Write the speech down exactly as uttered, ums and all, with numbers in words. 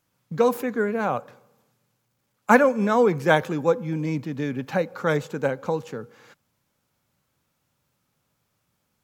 Go figure it out. I don't know exactly what you need to do to take Christ to that culture.